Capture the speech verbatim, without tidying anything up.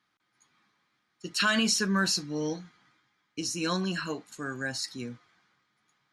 The tiny submersible is the only hope for a rescue.